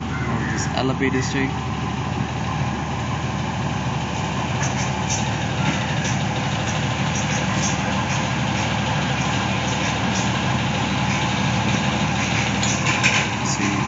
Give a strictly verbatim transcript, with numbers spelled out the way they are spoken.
of this elevator stick.